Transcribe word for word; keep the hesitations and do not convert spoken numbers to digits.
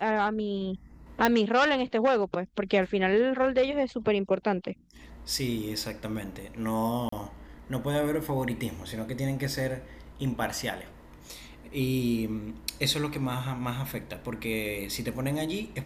a, a mi a mi rol en este juego, pues, porque al final el rol de ellos es súper importante. Sí, exactamente. No, no puede haber favoritismo, sino que tienen que ser imparciales. Y eso es lo que más, más afecta, porque si te ponen allí es